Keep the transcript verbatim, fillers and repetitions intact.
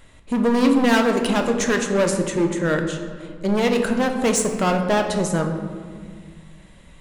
He believed now that the Catholic Church was the true church, and yet he could not face the thought of baptism.